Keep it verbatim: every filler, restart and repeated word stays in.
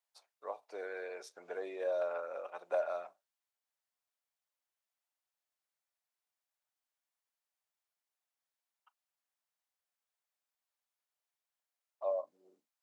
رحت اسكندرية، غردقة. اه